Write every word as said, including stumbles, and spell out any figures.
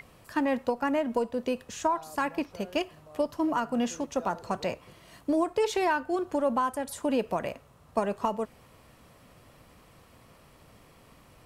খানের দোকানের বৈদ্যুতিক শর্ট সার্কিট থেকে প্রথম আগুনের সূত্রপাত ঘটে। মুহূর্তে সেই আগুন পুরো বাজার ছড়িয়ে পড়ে। পরে খবর